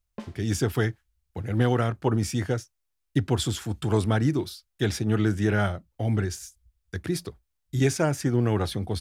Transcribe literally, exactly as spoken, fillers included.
Lo que hice fue ponerme a orar por mis hijas y por sus futuros maridos, que el Señor les diera hombres de Cristo. Y esa ha sido una oración constante.